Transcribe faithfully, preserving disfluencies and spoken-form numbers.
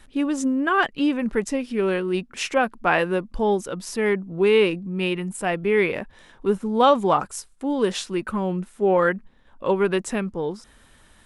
He was not even particularly struck by the Pole's absurd wig made in Siberia, with love locks foolishly combed forward over the temples.